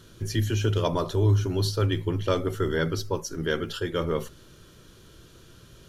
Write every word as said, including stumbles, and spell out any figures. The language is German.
Spezifische dramaturgische Muster die Grundlage für Werbespots im Werbeträger-Hörfunk.